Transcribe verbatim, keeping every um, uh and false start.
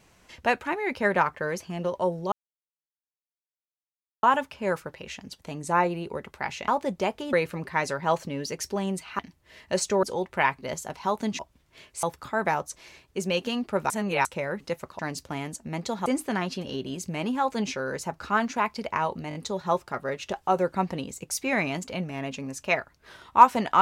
But primary care doctors handle a lot A lot of care for patients with anxiety or depression. Al the Decade from Kaiser Health News explains how a store's old practice of health insurance health carve-outs is making providing care difficult. Insurance plans, mental health. Since the nineteen eighties, many health insurers have contracted out mental health coverage to other companies experienced in managing this care, often